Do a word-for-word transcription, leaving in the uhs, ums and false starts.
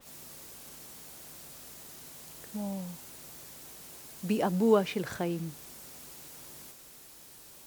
כמו ביעבוע של חיים.